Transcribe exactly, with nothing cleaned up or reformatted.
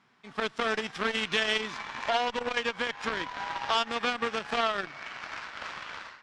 For thirty-three days, all the way to victory on November the third.